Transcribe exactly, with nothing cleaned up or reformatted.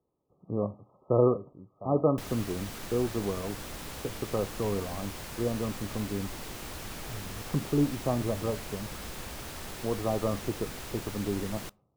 Yeah. So I bump comes in, builds the world, gets the first storyline. Leon Johnson comes in, completely changes that direction. What does I bump pick up, pick up and do in that?